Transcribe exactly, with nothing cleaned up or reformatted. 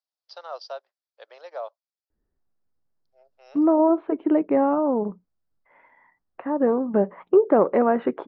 Sensacional, sabe? É bem legal. Uhum. Nossa, que legal! Caramba! Então, eu acho que